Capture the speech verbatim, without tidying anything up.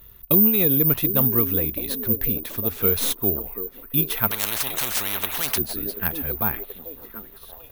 Only a limited number of ladies compete for the first score, each having a little coterie of acquaintances at her back.